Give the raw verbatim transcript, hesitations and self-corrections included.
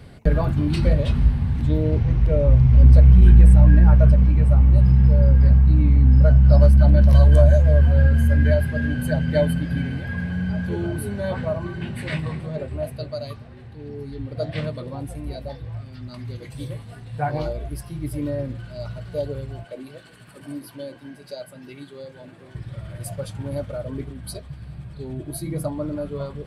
खैरगांव चुंगी पे है, जो एक चक्की के सामने, आटा चक्की के सामने एक व्यक्ति मृत अवस्था में पड़ा हुआ है और संदेहास्पद रूप से हत्या उसकी की गई है। तो उसी में प्रारंभिक रूप से हम लोग जो है घटनास्थल पर आए थे। तो ये मृतक जो है भगवान सिंह यादव नाम के व्यक्ति है और इसकी किसी ने हत्या जो है वो करी है। अभी इसमें तीन से चार संदेही जो है वो हमको स्पष्ट हुए हैं प्रारंभिक रूप से। तो उसी के संबंध में जो है वो